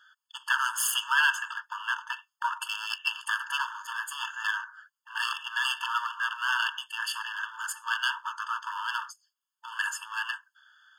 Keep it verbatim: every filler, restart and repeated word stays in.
y tardan semanas en responderte porque el cartero funciona así, o sea, nadie, nadie te va a mandar nada y te va a llegar en alguna semana, va a tardar por lo menos una semana.